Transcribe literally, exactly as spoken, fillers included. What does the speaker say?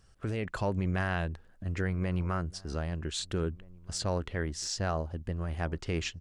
For they had called me mad, and during many months, as I understood, a solitary cell had been my habitation.